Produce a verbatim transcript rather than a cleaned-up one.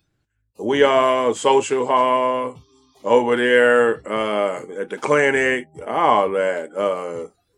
We all social hall over there uh, at the clinic, all that. Uh,